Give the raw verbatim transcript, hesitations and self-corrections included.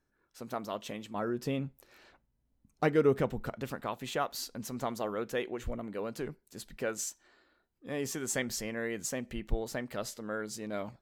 Sometimes I'll change my routine. I go to a couple co- different coffee shops, and sometimes I'll rotate which one I'm going to, just because you know, you see the same scenery, the same people, same customers, you know.